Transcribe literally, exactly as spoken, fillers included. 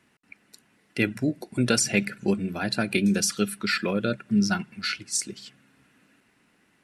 Der Bug und das Heck wurden weiter gegen das Riff geschleudert und sanken schließlich.